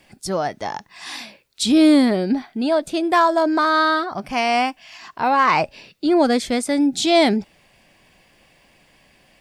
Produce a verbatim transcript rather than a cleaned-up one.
做的。Jim， 你有听到了吗 ？OK， All right， 英文的学生 Jim。